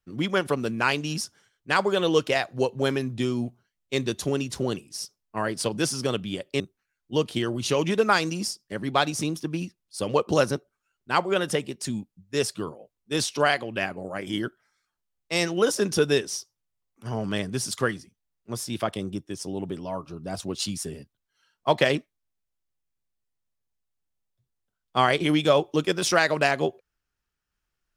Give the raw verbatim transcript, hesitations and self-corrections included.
We went from the nineties. Now we're going to look at what women do in the twenty twenties. All right. So this is going to be a look here. We showed you the nineties. Everybody seems to be somewhat pleasant. Now we're going to take it to this girl, this straggle daggle right here. And listen to this. Oh, man, this is crazy. Let's see if I can get this a little bit larger. That's what she said. Okay. All right, here we go. Look at the straggle daggle.